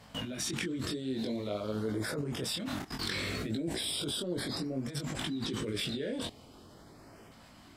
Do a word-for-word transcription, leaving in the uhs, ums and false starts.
la sécurité dans la, les fabrications. Et donc, ce sont effectivement des opportunités pour les filières.